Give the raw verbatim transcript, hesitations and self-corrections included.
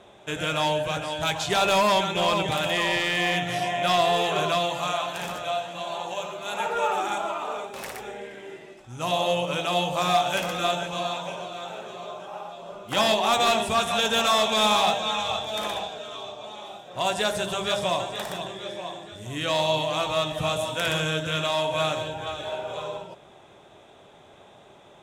دلاور تکیلام نال بنین لا اله الا الله الملك الحق لا اله الا الله یا ابوالفضل دلاور حاجت تو بخواه یا ابوالفضل دلاور